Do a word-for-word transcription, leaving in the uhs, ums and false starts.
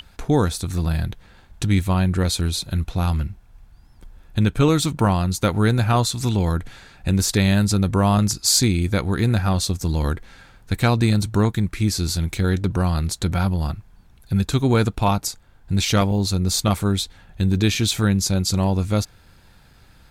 poorest of the land, to be vine dressers and plowmen. And the pillars of bronze that were in the house of the Lord, and the stands and the bronze sea that were in the house of the Lord, the Chaldeans broke in pieces and carried the bronze to Babylon. And they took away the pots, and the shovels, and the snuffers, and the dishes for incense, and all the vessels.